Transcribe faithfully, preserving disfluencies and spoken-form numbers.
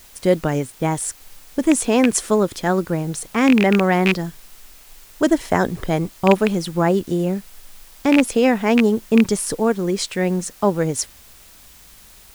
stood by his desk with his hands full of telegrams and memoranda, with a fountain pen over his right ear and his hair hanging in disorderly strings over his